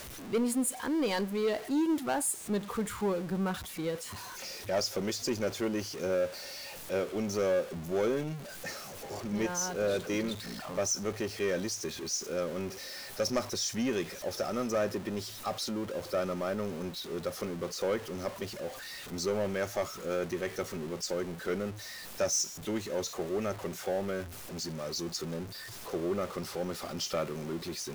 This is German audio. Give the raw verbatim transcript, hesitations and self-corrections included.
wenigstens annähernd wieder irgendwas mit Kultur gemacht wird. Ja, es vermischt sich natürlich äh, äh, unser Wollen mit ja, äh, dem, was wirklich realistisch ist. Äh, und das macht es schwierig. Auf der anderen Seite bin ich absolut auch deiner Meinung und äh, davon überzeugt und habe mich auch im Sommer mehrfach äh, direkt davon überzeugen können, dass durchaus Corona-konforme, um sie mal so zu nennen, Corona-konforme Veranstaltungen möglich sind.